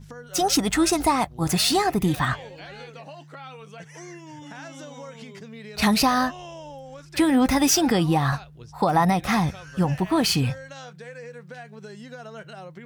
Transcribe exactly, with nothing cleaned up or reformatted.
惊喜地出现在我最需要的地方。长沙正如他的性格一样，火辣耐看，永不过时。